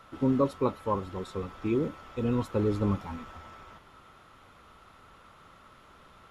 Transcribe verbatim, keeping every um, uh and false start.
Un dels plats forts del selectiu eren els tallers de mecànica.